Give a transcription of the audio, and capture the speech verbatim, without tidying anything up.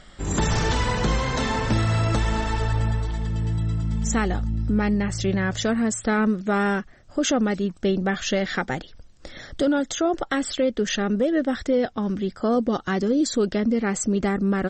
سلام، من نسرین افشار هستم و خوش آمدید به این بخش خبری. دونالد ترامپ عصر دوشنبه به وقت آمریکا با ادای سوگند رسمی در مراسم